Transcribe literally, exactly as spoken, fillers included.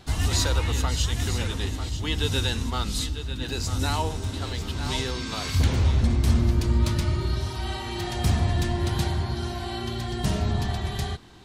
to set up a functioning community. We did it in months. It is now coming to real life.